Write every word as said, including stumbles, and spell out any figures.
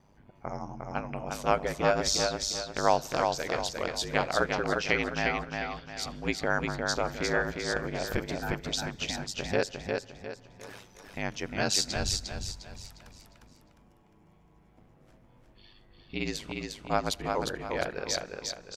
Um, I don't know, a thug, I guess. They're all thugs, I guess, but we got archer with chainmail, some weak armor and stuff here, so we got fifty-nine percent chance to hit, hit, hit, and you missed, missed. He's, he's, well, I must be over, yeah, it is, yeah, it is.